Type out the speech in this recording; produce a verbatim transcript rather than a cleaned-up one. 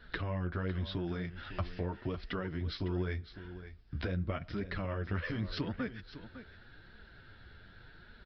car driving slowly, a forklift driving slowly, then back to the car driving slowly.